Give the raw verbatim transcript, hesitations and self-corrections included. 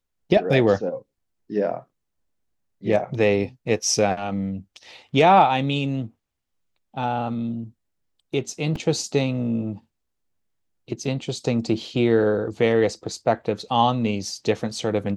Yeah, correct? They were. So, yeah. Yeah, yeah, they it's um yeah, I mean um it's interesting it's interesting to hear various perspectives on these different sort of